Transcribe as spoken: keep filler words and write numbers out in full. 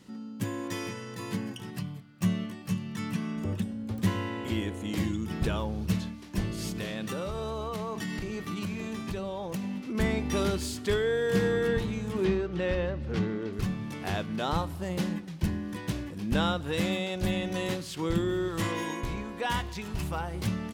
If you don't stand up, if you don't make a stir, you will never have nothing, nothing in this world. You got to fight